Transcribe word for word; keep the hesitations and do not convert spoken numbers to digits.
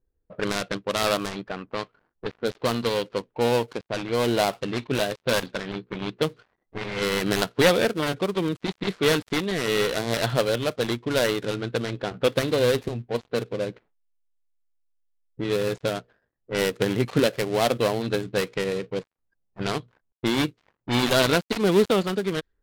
la primera temporada me encantó. Después cuando tocó que salió la película esta del Tren Infinito, eh, me la fui a ver, no me acuerdo, sí, sí, fui al cine eh, a, a ver la película y realmente me encantó. Tengo de hecho un póster por aquí de esa eh, película que guardo aún desde que, pues, ¿no? Sí, y la verdad sí me gusta bastante que me